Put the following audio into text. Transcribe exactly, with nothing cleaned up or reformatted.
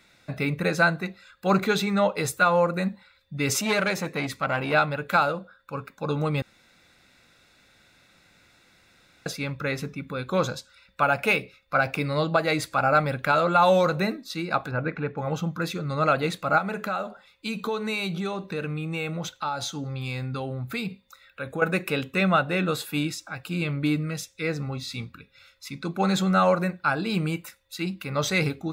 interesante, porque o si no, esta orden de cierre se te dispararía a mercado por, por un movimiento. Siempre ese tipo de cosas. ¿Para qué? Para que no nos vaya a disparar a mercado la orden, ¿sí? A pesar de que le pongamos un precio, no nos la vaya a disparar a mercado y con ello terminemos asumiendo un fee. Recuerde que el tema de los fees aquí en BitMEX es muy simple. Si tú pones una orden a limit, ¿sí? Que no se ejecuta